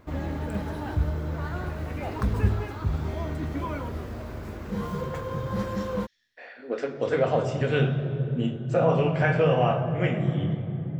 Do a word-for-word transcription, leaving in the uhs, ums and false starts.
我特我特别好奇，就是你在澳洲开车的话，因为你